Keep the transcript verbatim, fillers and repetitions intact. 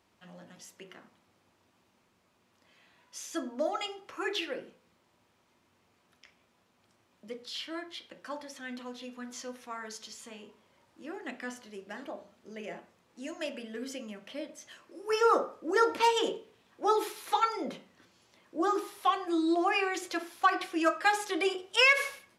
na speaker. Suborning perjury. The church, the cult of Scientology, went so far as to say, you're in a custody battle, Leah. You may be losing your kids. We'll, we'll pay. We'll fund. We'll fund lawyers to fight for your custody if